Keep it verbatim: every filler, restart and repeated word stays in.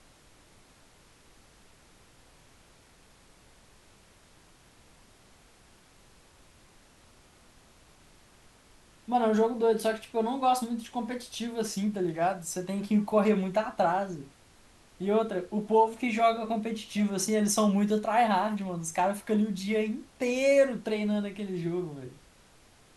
Mano, é um jogo doido, só que, tipo, eu não gosto muito de competitivo assim, tá ligado? Você tem que correr muito atrás. E outra, o povo que joga competitivo assim, eles são muito tryhard, mano. Os caras ficam ali o dia inteiro treinando aquele jogo, velho.